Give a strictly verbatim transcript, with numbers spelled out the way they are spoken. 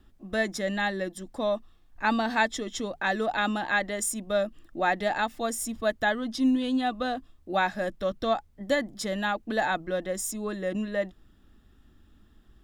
be dzena le dukɔ, ame hatsotso alo ame aɖe si be wòaɖe afɔ si ƒe taɖodzinue nye be wòahe tɔtɔ de dzena kple ablɔɖe siwo le nu le